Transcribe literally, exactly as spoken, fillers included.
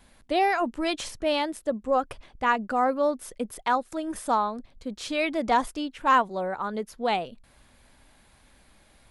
There a bridge spans the brook that gargles its elfling song to cheer the dusty traveler on its way.